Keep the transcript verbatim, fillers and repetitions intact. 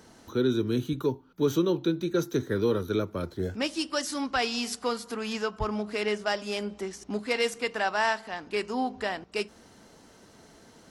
Mujeres de México, pues son auténticas tejedoras de la patria. México es un país construido por mujeres valientes, mujeres que trabajan, que educan, que...